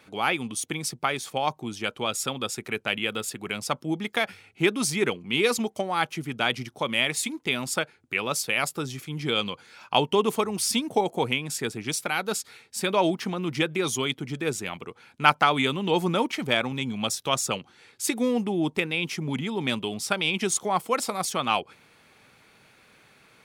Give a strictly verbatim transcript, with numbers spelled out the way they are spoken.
Uruguai, um dos principais focos de atuação da Secretaria da Segurança Pública, reduziram, mesmo com a atividade de comércio intensa pelas festas de fim de ano. Ao todo, foram cinco ocorrências registradas, sendo a última no dia dezoito de dezembro. Natal e Ano Novo não tiveram nenhuma situação. Segundo o tenente Murilo Mendonça Mendes, com a Força Nacional